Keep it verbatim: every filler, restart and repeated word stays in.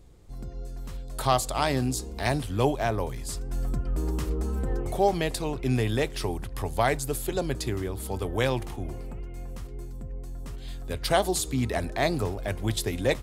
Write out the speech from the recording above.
cast irons and low alloys. Core metal in the electrode provides the filler material for the weld pool. The travel speed and angle at which the electrode